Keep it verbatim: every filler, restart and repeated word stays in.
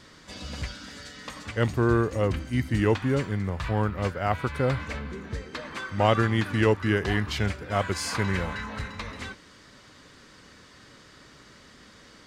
Emperor of Ethiopia in the Horn of Africa. Modern Ethiopia, ancient Abyssinia.